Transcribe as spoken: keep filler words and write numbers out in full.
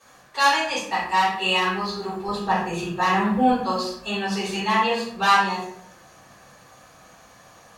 Cabe destacar que ambos grupos participaron juntos en los escenarios varias